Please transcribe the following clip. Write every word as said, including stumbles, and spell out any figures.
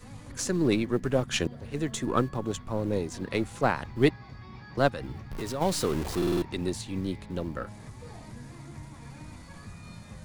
Facsimile reproduction of a hitherto unpublished Polonaise in A flat, written eleven, is also included in this unique number.